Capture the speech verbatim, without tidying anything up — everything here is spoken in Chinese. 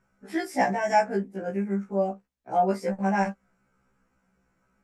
之前大家可以觉得就是说，呃，我喜欢他。